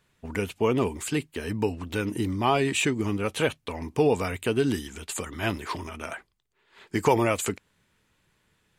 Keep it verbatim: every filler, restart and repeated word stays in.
Mordet på en ung flicka i Boden i maj tjugohundratretton påverkade livet för människorna där. Vi kommer att för